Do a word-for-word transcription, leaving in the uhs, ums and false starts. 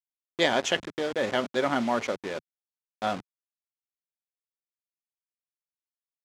Yeah, I checked it the other day. Haven't, they don't have March up yet. Um,